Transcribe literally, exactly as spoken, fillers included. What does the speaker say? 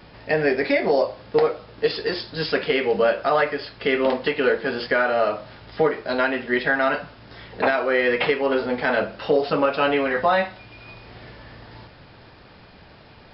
And the, the cable, the, it's, it's just a cable, but I like this cable in particular because it's got a, forty, a ninety degree turn on it. And that way the cable doesn't kind of pull so much on you when you're playing.